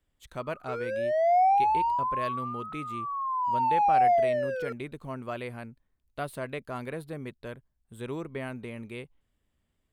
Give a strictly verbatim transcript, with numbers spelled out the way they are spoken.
ਖ਼ਬਰ ਆਵੇਗੀ ਕਿ ਇੱਕ ਅਪ੍ਰੈਲ ਨੂੰ ਮੋਦੀ ਜੀ ਵੰਦੇ ਭਾਰਤ ਟ੍ਰੇਨ ਨੂੰ ਝੰਡੀ ਦਿਖਾਉਣ ਵਾਲੇ ਹਨ ਤਾਂ ਸਾਡੇ ਕਾਂਗਰਸ ਦੇ ਮਿੱਤਰ ਜ਼ਰੂਰ ਬਿਆਨ ਦੇਣਗੇ